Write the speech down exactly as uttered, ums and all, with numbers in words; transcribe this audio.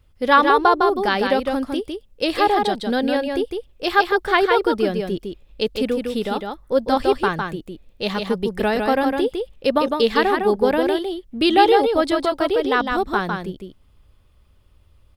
ରାମବାବୁ ଗାଈ ରଖନ୍ତି, ଏହାର ଯତ୍ନ ନିଅନ୍ତି, ଏହାକୁ ଖାଇବାକୁ ଦିଅନ୍ତି, ଏଥିରୁ କ୍ଷୀର ଓ ଦହି ପାଆନ୍ତି, ଏହାକୁ ବିକ୍ରୟ କରନ୍ତି ଏବଂ ଏହାର ଗୋବର ନେଇ ବିଲରେ ଉପଯୋଗ କରି ଲାଭ ପାଆନ୍ତି।